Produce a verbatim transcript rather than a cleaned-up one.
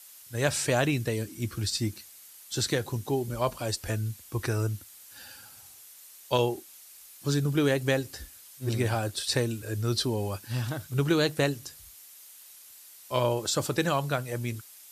Når jeg er færdig en dag i politik, så skal jeg kunne gå med oprejst pande på gaden. Og prøv at se, nu blev jeg ikke valgt, mm. hvilket jeg har et totalt nedtur over. Ja. Men nu blev jeg ikke valgt. Og så for den her omgang er min